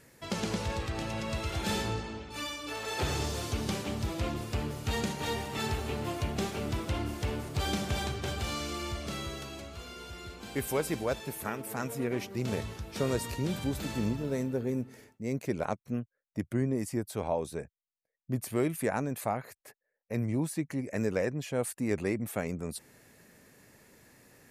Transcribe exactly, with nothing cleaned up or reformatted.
Bevor sie Worte fand, fand sie ihre Stimme. Schon als Kind wusste die Niederländerin Nienke Latten, die Bühne ist ihr Zuhause. Mit zwölf Jahren entfacht ein Musical, eine Leidenschaft, die ihr Leben verändern soll.